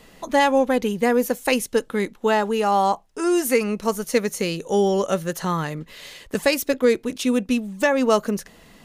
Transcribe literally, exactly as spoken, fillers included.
There already, there is a Facebook group where we are oozing positivity all of the time. The Facebook group, which you would be very welcome to